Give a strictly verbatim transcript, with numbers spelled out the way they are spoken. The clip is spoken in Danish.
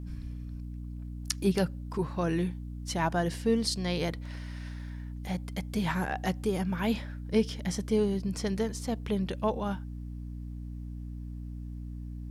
ikke at kunne holde til arbejde. Følelsen af, at, at, at, det, har, at det er mig. Ikke? Altså, det er jo en tendens til at blinde over